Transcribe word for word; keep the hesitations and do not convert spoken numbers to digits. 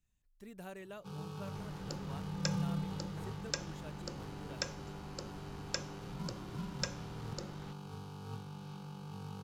त्रिधारेला ओंकारनाथ भगवान नामे सिद्ध पुरुषाचे मंदिर आहे.